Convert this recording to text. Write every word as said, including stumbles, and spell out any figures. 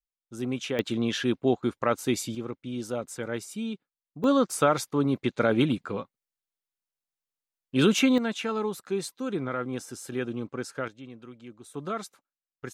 Замечательнейшей эпохой в процессе европеизации России было царствование Петра Великого. Изучение начала русской истории наравне с исследованием происхождения других государств